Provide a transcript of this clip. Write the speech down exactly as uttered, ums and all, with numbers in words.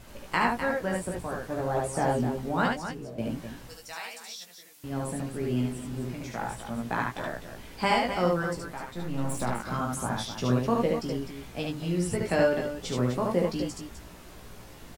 Effortless support for the lifestyle you want to be living with dietitian meals and ingredients you can trust from Factor. Head over to factor meals dot com slash joyful fifty and use the code joyful fifty